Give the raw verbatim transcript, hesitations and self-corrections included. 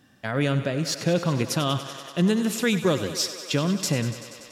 Gary on bass, Kirk on guitar, and then the three brothers, John, Tim,